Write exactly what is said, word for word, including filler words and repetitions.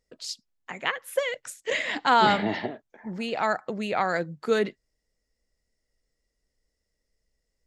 which I got six. Um, we are, we are a good